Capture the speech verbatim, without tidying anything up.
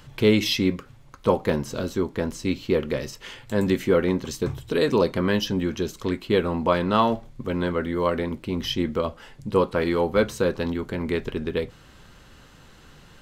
K-SHIB tokens, as you can see here, guys. And if you are interested to trade, like I mentioned, you just click here on buy now whenever you are in KingShib dot i o website, and you can get redirect.